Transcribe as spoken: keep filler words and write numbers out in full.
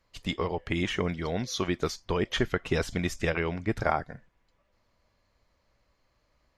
Die Europäische Union sowie das deutsche Verkehrsministerium getragen.